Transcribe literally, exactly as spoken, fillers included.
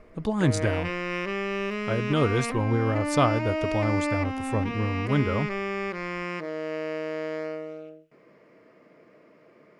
The blind's down. I had noticed when we were outside that the blind was down at the front room window.